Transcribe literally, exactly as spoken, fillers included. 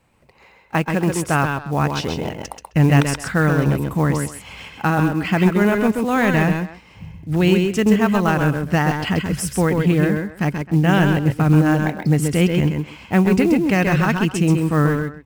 I couldn't stop watching it, and that's curling, of course. Um, having grown up in Florida, we didn't have a lot of that type of sport here. In fact, none, if I'm not mistaken. And we didn't get a hockey team for